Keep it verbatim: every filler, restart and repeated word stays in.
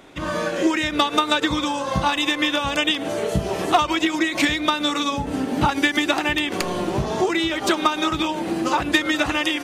우리의 맘만 가지고도 아니 됩니다. 하나님 아버지, 우리의 계획만으로도 안 됩니다. 하나님 우리 열정만으로도 안 됩니다. 하나님